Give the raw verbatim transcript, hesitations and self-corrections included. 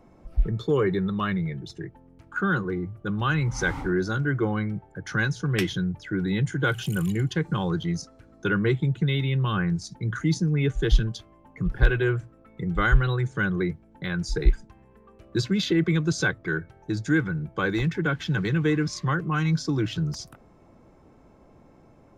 employed in the mining industry. Currently, the mining sector is undergoing a transformation through the introduction of new technologies that are making Canadian mines increasingly efficient, competitive, environmentally friendly, and safe. This reshaping of the sector is driven by the introduction of innovative smart mining solutions